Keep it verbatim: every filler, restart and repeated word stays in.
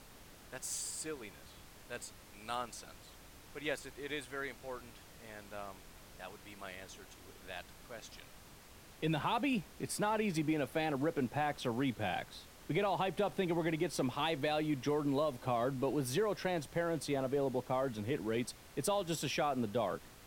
That's silliness. That's nonsense. But yes, it, it is very important, and um, that would be my answer to that question. In the hobby, it's not easy being a fan of ripping packs or repacks. We get all hyped up thinking we're going to get some high-value Jordan Love card, but with zero transparency on available cards and hit rates, it's all just a shot in the dark.